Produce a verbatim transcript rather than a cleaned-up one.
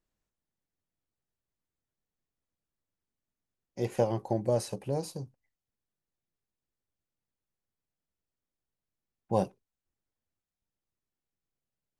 Et faire un combat à sa place? Ouais.